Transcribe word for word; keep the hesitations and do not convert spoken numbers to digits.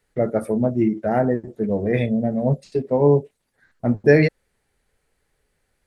plataformas digitales, te lo ves en una noche, todo. Antes había